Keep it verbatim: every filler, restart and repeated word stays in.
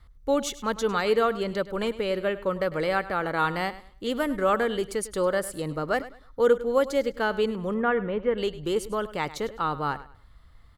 புட்ஜ்' மற்றும் 'ஐ-ராட்' என்ற புனைப்பெயர்கள் கொண்ட விளையாட்டாளரான இவன் ராடர்லிச்சஸ் டோரஸ் என்பவர் ஒரு புவர்ட்டோ ரிக்காவின் முன்னாள் மேஜர் லீக் பேஸ்பால் கேச்சர் ஆவார்.